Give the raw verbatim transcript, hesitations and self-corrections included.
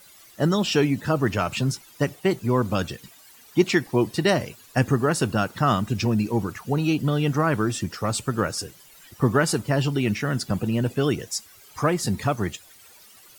and they'll show you coverage options that fit your budget. Get your quote today at Progressive dot com to join the over twenty-eight million drivers who trust Progressive. Progressive Casualty Insurance Company and Affiliates. Price and coverage